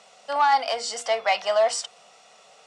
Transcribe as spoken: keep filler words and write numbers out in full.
The one is just a regular store.